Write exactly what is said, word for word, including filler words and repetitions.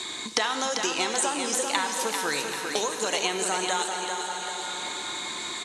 Download the Amazon Music app for free or go to Amazon dot com.